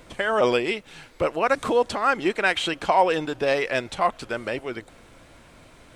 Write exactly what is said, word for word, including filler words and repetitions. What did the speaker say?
momentarily. But what a cool time. You can actually call in today and talk to them, maybe with a